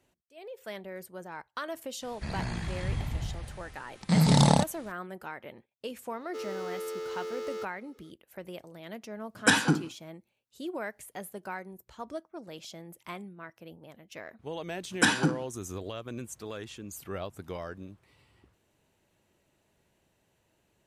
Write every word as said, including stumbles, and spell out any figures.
Danny Flanders was our unofficial but very official tour guide as he took us around the Garden. A former journalist who covered the Garden beat for the Atlanta Journal-Constitution, he works as the Garden's public relations and marketing manager. Well, Imaginary Worlds is eleven installations throughout the Garden.